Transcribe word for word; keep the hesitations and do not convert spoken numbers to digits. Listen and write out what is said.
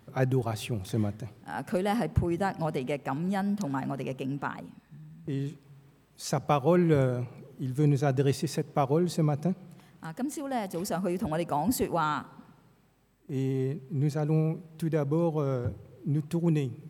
adoration ce matin. 啊，佢咧係配得我哋嘅感恩同埋我哋嘅敬拜。Et sa parole, il veut nous adresser cette parole ce matin. 啊，今朝咧早上佢要同我哋講説話。Et nous allons tout d'abord euh, nous tourner